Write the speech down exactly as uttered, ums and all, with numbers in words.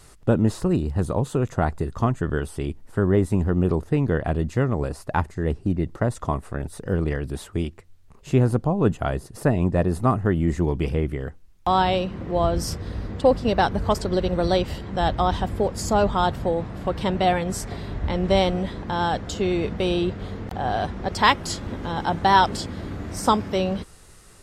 But Miss Lee has also attracted controversy for raising her middle finger at a journalist after a heated press conference earlier this week. She has apologized, saying that is not her usual behavior. I was talking about the cost of living relief that I have fought so hard for, for Canberrans, and then uh, to be uh, attacked uh, about something.